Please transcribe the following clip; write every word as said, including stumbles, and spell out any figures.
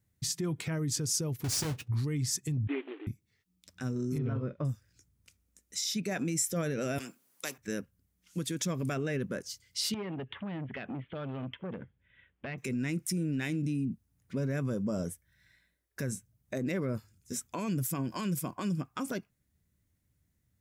She still carries herself with such grace and dignity. I love you know? it. Oh, she got me started, um, like the what you'll talk about later, but she and the twins got me started on Twitter back in nineteen ninety, whatever it was. Cause, and they were just on the phone, on the phone, on the phone. I was like,